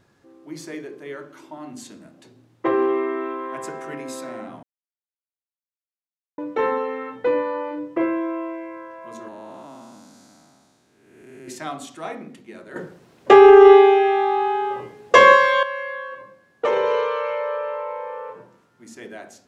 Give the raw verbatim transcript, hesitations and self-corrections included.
we say that they are consonant. That's a pretty sound. Those are, they sound strident together. We say that's